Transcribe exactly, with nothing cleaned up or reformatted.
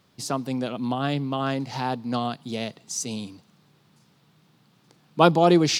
something that my mind had not yet seen. My body was